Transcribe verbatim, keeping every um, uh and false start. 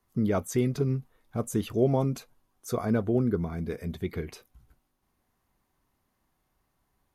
Jahrzehnten hat sich Romont zu einer Wohngemeinde entwickelt.